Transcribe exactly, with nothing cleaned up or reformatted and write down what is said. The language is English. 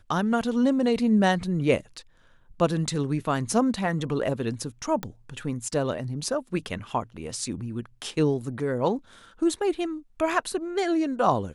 I'm not eliminating Manton yet, but until we find some tangible evidence of trouble between Stella and himself, we can hardly assume he would kill the girl who's made him perhaps a million dollars.